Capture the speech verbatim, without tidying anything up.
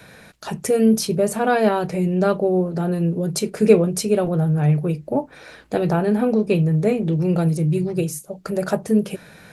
같은 집에 살아야 된다고 나는 원칙, 그게 원칙이라고 나는 알고 있고, 그다음에 나는 한국에 있는데 누군가는 이제 미국에 있어. 근데 같은 개-